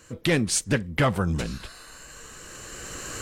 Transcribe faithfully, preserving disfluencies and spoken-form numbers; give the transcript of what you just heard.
against the government.